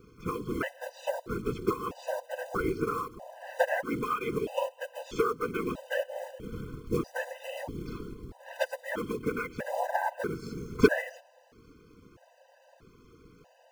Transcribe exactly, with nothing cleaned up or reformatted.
So we make the serpent this bronze serpent and raise it up. And everybody who looked at the serpent that was dead was then healed. That's a beautiful connection to what happens today.